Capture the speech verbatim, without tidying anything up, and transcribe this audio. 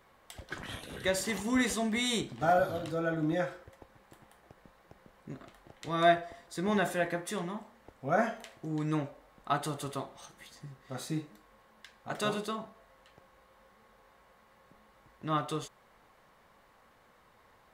Cassez-vous les zombies. Bah dans la lumière. Ouais ouais, c'est bon, on a fait la capture, non? Ouais. Ou non? Attends, attends, attends. Oh, putain. Bah si. Attends, attends, attends. Non, attends.